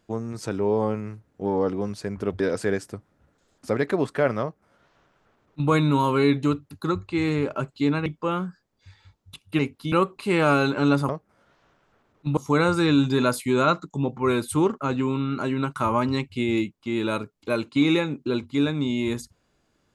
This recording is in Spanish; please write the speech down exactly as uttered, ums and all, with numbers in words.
un salón o algún centro para hacer esto? Pues habría que buscar, ¿no? Bueno, a ver, yo t- creo que aquí en Arequipa, que- creo que al- en las ¿No? afueras del- de la ciudad, como por el sur, hay un, hay una cabaña que, que la, la alquilan, la alquilan y es